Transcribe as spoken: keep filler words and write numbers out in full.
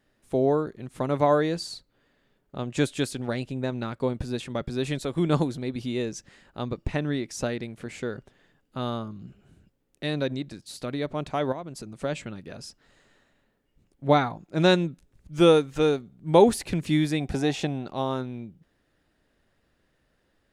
four in front of Arias. Um, just, just in ranking them, not going position by position. So who knows? Maybe he is. Um, but Penry exciting for sure. Um, and I need to study up on Ty Robinson, the freshman, I guess. Wow. And then the the most confusing position on